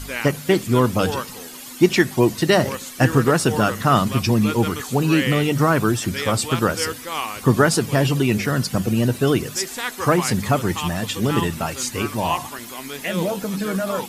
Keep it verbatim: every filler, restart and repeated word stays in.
that fit your budget. Get your quote today at Progressive dot com to join the over twenty-eight million drivers who trust Progressive. Progressive Casualty Insurance Company and Affiliates. Price and coverage match limited by state law. And welcome to another